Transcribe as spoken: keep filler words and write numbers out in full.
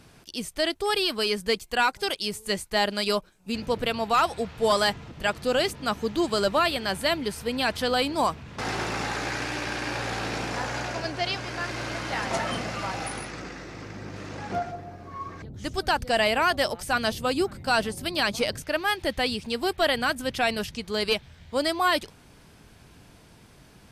Із території виїздить трактор із цистерною. Він попрямував у поле. Тракторист на ходу виливає на землю свиняче лайно. Коментарів він нам відмовляє. Депутатка райради Оксана Шваюк каже, свинячі екскременти та їхні випари надзвичайно шкідливі. Вони мають